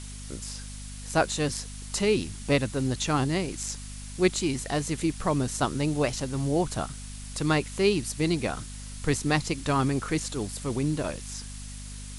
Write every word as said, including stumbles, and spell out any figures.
such as tea better than the Chinese, which is as if he promised something wetter than water, to make thieves' vinegar, prismatic diamond crystals for windows.